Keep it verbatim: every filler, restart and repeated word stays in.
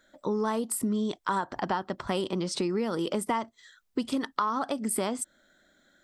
lights me up about the play industry really is that we can all exist